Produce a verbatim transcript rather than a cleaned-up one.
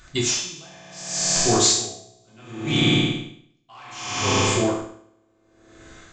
If she lacks forceful another we, I shall go before her.